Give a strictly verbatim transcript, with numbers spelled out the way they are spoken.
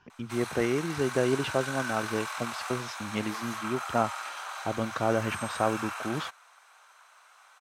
envia para eles, e daí eles fazem uma análise. É como se fosse assim, eles enviam para a bancada responsável do curso,